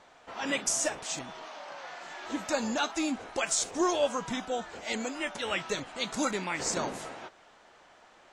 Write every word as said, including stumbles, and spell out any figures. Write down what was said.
An exception. You've done nothing but screw over people and manipulate them, including myself.